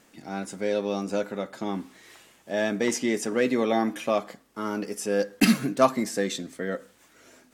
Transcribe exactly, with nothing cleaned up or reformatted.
and it's available on Zelker dot com. Um, basically, it's a radio alarm clock, and it's a docking station for your